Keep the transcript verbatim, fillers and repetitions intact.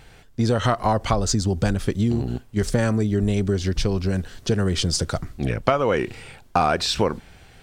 These are how our policies will benefit you, mm-hmm. your family, your neighbors, your children, generations to come. Yeah. By the way, uh, I just want to